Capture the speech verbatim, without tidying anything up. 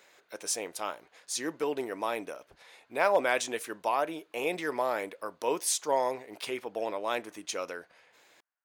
at the same time. So you're building your mind up. Now imagine if your body and your mind are both strong and capable and aligned with each other.